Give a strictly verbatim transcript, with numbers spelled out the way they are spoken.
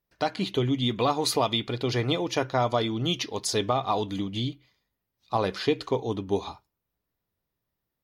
Takýchto ľudí blahoslaví, pretože neočakávajú nič od seba a od ľudí, ale všetko od Boha.